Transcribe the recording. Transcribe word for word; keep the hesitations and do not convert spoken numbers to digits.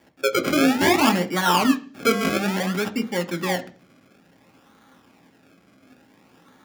Hold on it, Jan, said one of the members before I forget.